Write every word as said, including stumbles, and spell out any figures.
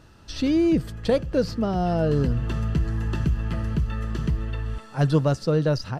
Schief, check das mal. Also was soll das heißen?